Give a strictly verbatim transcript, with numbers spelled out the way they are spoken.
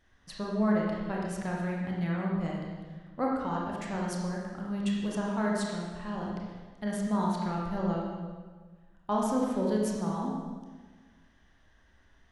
was rewarded by discovering a narrow bed, or cot of trellis work on which was a hard straw pallet and a small straw pillow, also folded small,